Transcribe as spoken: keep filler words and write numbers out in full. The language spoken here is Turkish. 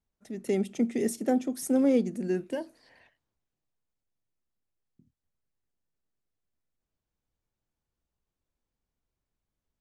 aktiviteymiş. Çünkü eskiden çok sinemaya gidilirdi.